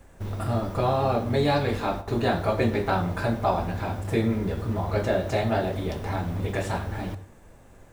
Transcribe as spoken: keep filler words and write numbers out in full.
ก็ไม่ยากเลยครับทุกอย่างก็เป็นไปตามขั้นตอนนะครับซึ่งเดี๋ยวคุณหมอก็จะแจ้งรายละเอียดทางเอกสารให้